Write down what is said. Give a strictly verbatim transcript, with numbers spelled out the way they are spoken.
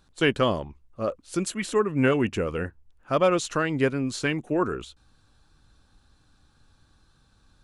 Say, Tom, uh, since we sort of know each other, how about us try and get in the same quarters?